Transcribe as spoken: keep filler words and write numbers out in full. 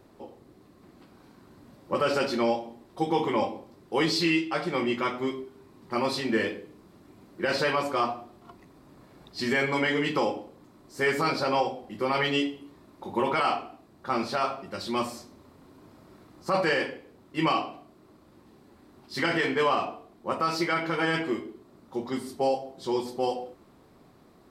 私たちの故国のおいしい秋の味覚、楽しんでいらっしゃいますか？自然の恵みと生産者の営みに心から感謝いたします。さて、今、滋賀県では私が輝く国スポ、小スポ、